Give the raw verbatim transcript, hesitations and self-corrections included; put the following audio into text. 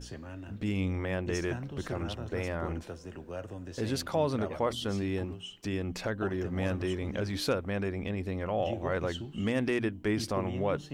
being mandated becomes banned, it just calls into question the in, the integrity of mandating, as you said, mandating anything at all, right? Like mandated based on what